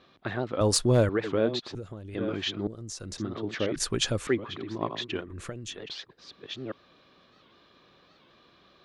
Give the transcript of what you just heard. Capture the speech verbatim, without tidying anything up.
I have elsewhere referred to the highly emotional and sentimental traits which have frequently marked German friendships.